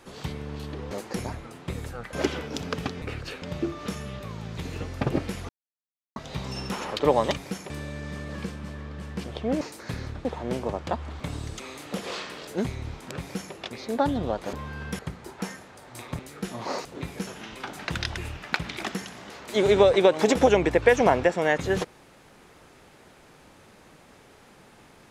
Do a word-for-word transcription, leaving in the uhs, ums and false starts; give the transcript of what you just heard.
너트가? 괜찮아. 잘 들어가네? 힘이 닿는 것 같다? 응? 응? 힘 받는 것 같다. 어. 이거 이거 이거 부직포 좀 밑에 빼주면 안 돼? 손에 찢어.